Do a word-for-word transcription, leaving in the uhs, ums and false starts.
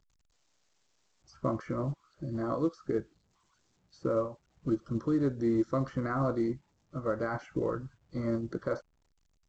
It's functional, and now it looks good. So we've completed the functionality of our dashboard and the custom